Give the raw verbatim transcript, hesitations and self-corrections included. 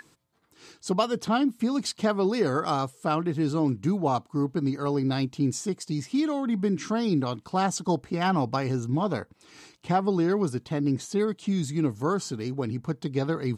So by the time Felix Cavaliere uh, founded his own doo-wop group in the early nineteen sixties, he had already been trained on classical piano by his mother. Cavaliere was attending Syracuse University when he put together a